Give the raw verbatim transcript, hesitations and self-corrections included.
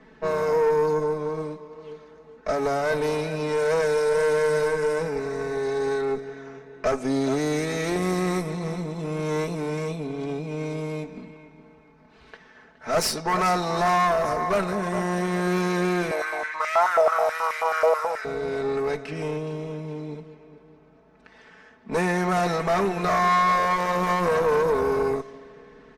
العلي العظيم حسبنا الله ونعم الوكيل نعم المولى